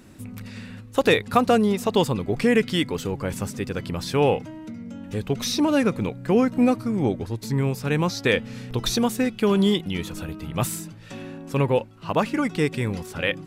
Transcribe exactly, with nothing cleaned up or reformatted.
さて簡単に佐藤さんのご経歴ご紹介させていただきましょう。え徳島大学の教育学部をご卒業されまして、徳島生協に入社されています。その後幅広い経験をされ、